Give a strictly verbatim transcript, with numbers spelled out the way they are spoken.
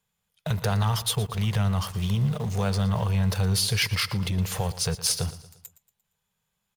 Danach zog Lida nach Wien, wo er seine orientalistischen Studien fortsetzte.